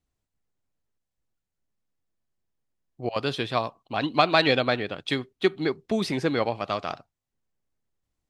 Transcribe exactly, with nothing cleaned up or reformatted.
我的学校蛮蛮蛮远的，蛮远的，就就没有步行是没有办法到达的。